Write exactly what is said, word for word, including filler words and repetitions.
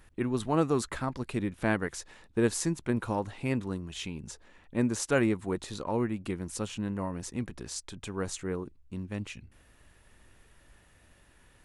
It was one of those complicated fabrics that have since been called handling machines, and the study of which has already given such an enormous impetus to terrestrial invention.